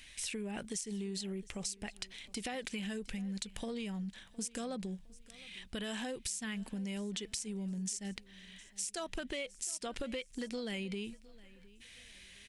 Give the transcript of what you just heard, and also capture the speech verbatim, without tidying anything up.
throughout this illusory prospect, devoutly hoping that Apollyon was gullible. But her hopes sank when the old gypsy woman said, "Stop a bit, stop a bit, little lady."